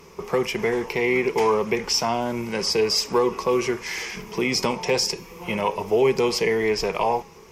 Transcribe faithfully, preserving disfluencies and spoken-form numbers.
approach a barricade or a big sign that says road closure, please don't test it. You know, avoid those areas at all